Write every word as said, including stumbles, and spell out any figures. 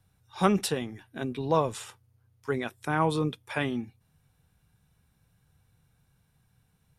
Hunting and love bring a thousand pain.